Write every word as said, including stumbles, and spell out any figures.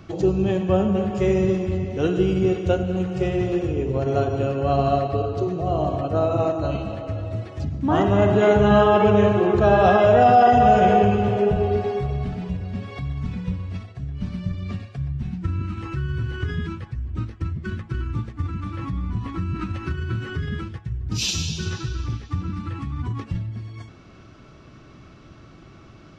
तुम्हें बन के डलिए तन के वाला जवाब तुम्हारा नहीं, माना जनाब ने पुकारा नहीं।